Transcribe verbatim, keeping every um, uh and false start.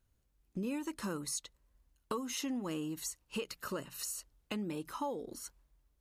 Near the coast, ocean waves hit cliffs and make holes.